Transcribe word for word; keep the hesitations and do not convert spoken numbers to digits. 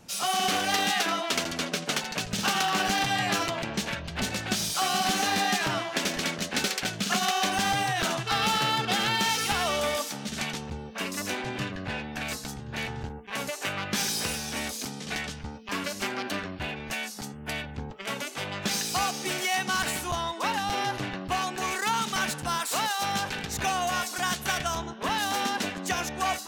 Szkoła, praca, dom, wciąż